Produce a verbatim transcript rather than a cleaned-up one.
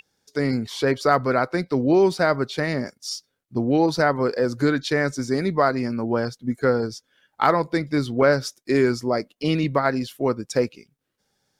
thing shapes out. But I think the Wolves have a chance. The Wolves have a, as good a chance as anybody in the West, because I don't think this West is like anybody's for the taking.